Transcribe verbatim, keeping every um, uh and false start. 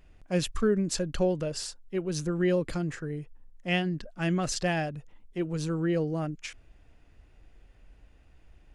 As Prudence had told us, it was the real country, and, I must add, it was a real lunch.